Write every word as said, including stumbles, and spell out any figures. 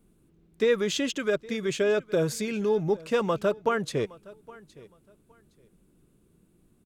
તે વિશિષ્ટ વ્યક્તિ વિષયક તહસીલનું મુખ્ય મથક પણ છે.